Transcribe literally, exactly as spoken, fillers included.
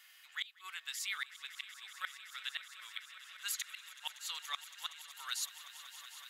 rebooted the series with new credit for the next movie. The studio also dropped plans for a